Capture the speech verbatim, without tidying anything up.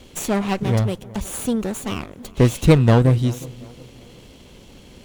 so hard not yeah. to make a single sound. Does Tim know that he's